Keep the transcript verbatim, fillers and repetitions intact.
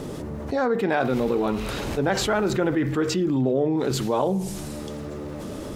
Yeah, we can add another one. The next round is going to be pretty long as well.